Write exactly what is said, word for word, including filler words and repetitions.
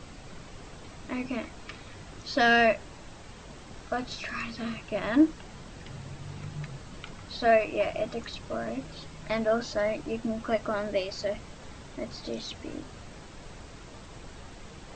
Okay, so let's try that again. So yeah, it explodes, and also you can click on these. So let's do speed.